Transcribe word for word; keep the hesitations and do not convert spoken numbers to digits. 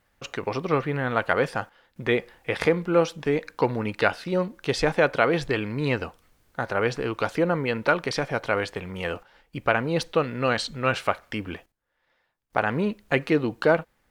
que vosotros os vienen a la cabeza de ejemplos de comunicación que se hace a través del miedo, a través de educación ambiental que se hace a través del miedo. Y para mí esto no es, no es factible. Para mí hay que educar